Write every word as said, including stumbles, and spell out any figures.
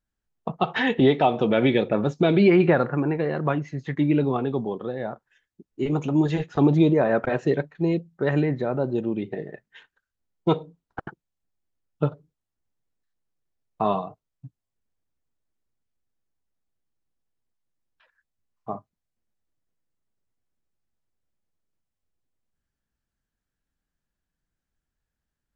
ये काम तो मैं भी करता, बस मैं भी यही कह रहा था। मैंने कहा यार भाई सीसीटीवी लगवाने को बोल रहे हैं यार, ये मतलब मुझे समझ में नहीं आया, पैसे रखने पहले ज्यादा जरूरी है। हाँ हाँ